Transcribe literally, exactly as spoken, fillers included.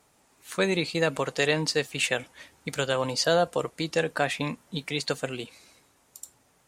Fue dirigida por Terence Fisher y protagonizada por Peter Cushing y Christopher Lee.